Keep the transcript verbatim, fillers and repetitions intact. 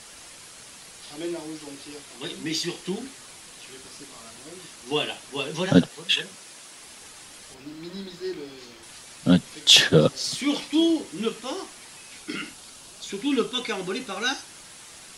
Ramène la rouge dans le tir. Oui, mais surtout... Je vais passer par la rouge. Voilà, voilà, voilà. voilà. Pour minimiser le... Atcha. Surtout ne pas... Surtout ne pas caramboler par là.